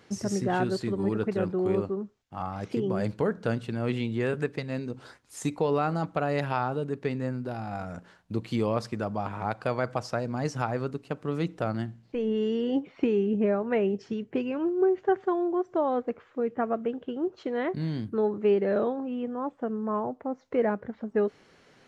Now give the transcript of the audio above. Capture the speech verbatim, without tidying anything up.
muito Se sentiu amigável, tudo muito segura, tranquila. cuidadoso. Ah, que bom. É Sim, importante, né? Hoje em dia, dependendo, se colar na praia errada, dependendo da, do quiosque, da barraca, vai passar mais raiva do que aproveitar, né? sim, sim, realmente. E peguei uma estação gostosa, que foi, tava bem quente, né? Hum. No verão, e nossa, mal posso esperar pra fazer